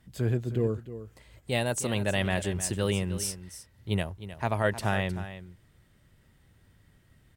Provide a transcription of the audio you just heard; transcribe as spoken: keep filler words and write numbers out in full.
to hit the to door. Hit the door. Yeah, and that's yeah, something that's that, I imagine that I imagine civilians, civilians, you know, you know, have a hard, have time, hard time